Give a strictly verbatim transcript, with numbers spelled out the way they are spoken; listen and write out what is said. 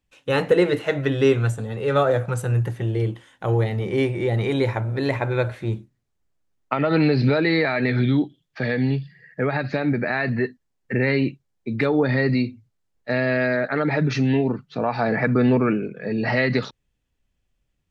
يعني انت ليه بتحب الليل مثلا؟ يعني ايه رأيك مثلا انت في الليل؟ او يعني ايه، يعني ايه اللي حب... اللي حببك فيه؟ انا بالنسبه لي يعني هدوء، فاهمني؟ الواحد فاهم بيبقى قاعد رايق، الجو هادي. آه انا ما بحبش النور بصراحه، يعني بحب النور ال- الهادي